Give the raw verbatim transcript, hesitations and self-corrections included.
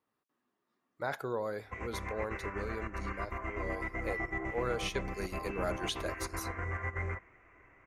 McElroy was born to William D. McElroy and Ora Shipley in Rogers, Texas.